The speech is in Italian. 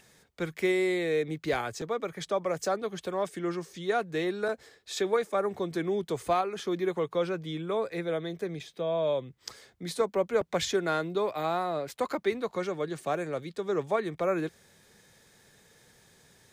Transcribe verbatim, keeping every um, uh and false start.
perché mi piace, poi perché sto abbracciando questa nuova filosofia del se vuoi fare un contenuto fallo, se vuoi dire qualcosa dillo, e veramente mi sto mi sto proprio appassionando a sto capendo cosa voglio fare nella vita, ovvero voglio imparare del